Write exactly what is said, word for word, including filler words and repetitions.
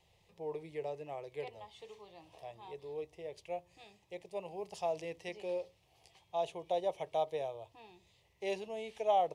ਪੋੜ ਵੀ ਜਿਹੜਾ ਉਹਦੇ ਨਾਲ ਘਿਰਨਾ ਸ਼ੁਰੂ ਹੋ ਜਾਂਦਾ। ਹਾਂਜੀ, ਇਹ ਦੋ ਇੱਥੇ ਐਕਸਟਰਾ। ਇੱਕ ਤੁਹਾਨੂੰ ਹੋਰ ਦਿਖਾਲਦੇ ਇੱਥੇ ਇੱਕ ਆ ਛੋਟਾ ਜਿਹਾ ਫੱਟਾ ਪਿਆ ਵਾ, ਇਸ ਨੂੰ ਹੀ ਘਰਾੜ